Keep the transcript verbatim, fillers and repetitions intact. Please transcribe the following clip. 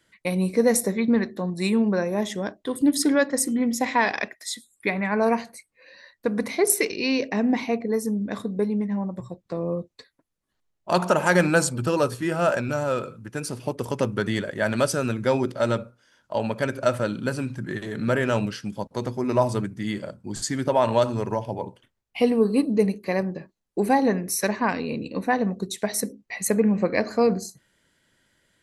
يعني كده استفيد من التنظيم ومضيعش وقت، وفي نفس الوقت اسيب لي مساحة اكتشف يعني على راحتي. طب بتحس ايه اهم حاجة لازم اخد بالي منها وانا بخطط؟ اكتر حاجه الناس بتغلط فيها انها بتنسى تحط خطط بديله، يعني مثلا الجو اتقلب او مكان اتقفل، لازم تبقي مرنه ومش مخططه كل لحظه بالدقيقه، وتسيبي طبعا وقت للراحه برضه. حلو جدا الكلام ده. وفعلا الصراحة يعني وفعلا ما كنتش بحسب حساب المفاجآت خالص.